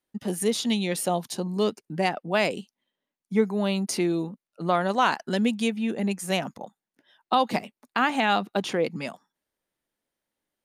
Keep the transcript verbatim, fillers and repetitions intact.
positioning yourself to look that way, you're going to learn a lot. Let me give you an example. Okay, I have a treadmill.